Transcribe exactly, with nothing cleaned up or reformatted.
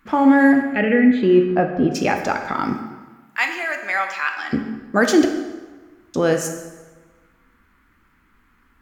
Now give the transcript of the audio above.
Palmer, editor-in-chief of D T F dot com. I'm here with Meryl Catlin, merchandise